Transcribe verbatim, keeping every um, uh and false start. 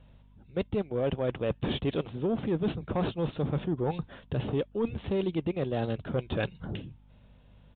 Mit dem World Wide Web steht uns so viel Wissen kostenlos zur Verfügung, dass wir unzählige Dinge lernen könnten.